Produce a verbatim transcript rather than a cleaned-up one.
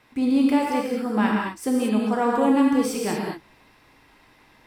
बिनि गाज्रि गोहोमा जोंनि नखरावबो नांफैसिगोन।